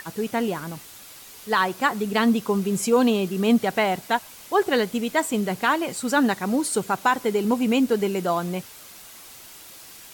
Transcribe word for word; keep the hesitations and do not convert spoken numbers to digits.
italiano. Laica, di grandi convinzioni e di mente aperta, oltre all'attività sindacale, Susanna Camusso fa parte del movimento delle donne